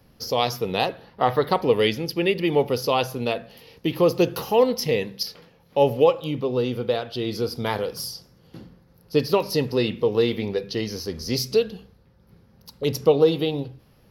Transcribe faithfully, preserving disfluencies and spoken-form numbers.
precise than that uh, for a couple of reasons. We need to be more precise than that because the content of what you believe about Jesus matters. So it's not simply believing that Jesus existed. It's believing